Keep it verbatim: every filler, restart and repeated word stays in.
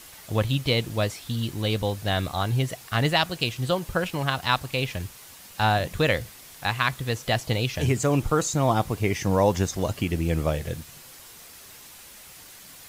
what he did was he labeled them on his on his application, his own personal ha- application, uh, Twitter, a hacktivist destination. His own personal application. We're all just lucky to be invited.